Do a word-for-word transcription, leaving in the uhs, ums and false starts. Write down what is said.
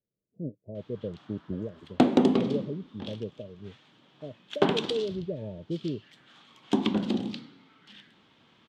付啊这本书读来的，我很喜欢这概念啊。大概概念是这样啊，就是